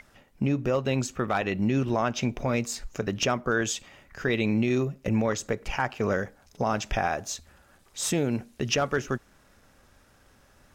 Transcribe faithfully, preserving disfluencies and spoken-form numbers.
New buildings provided new launching points for the jumpers, creating new and more spectacular launch pads. Soon, the jumpers were